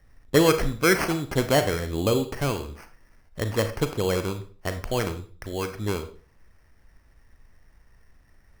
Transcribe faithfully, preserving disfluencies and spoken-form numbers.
They were conversing together in low tones, and gesticulating and pointing towards me.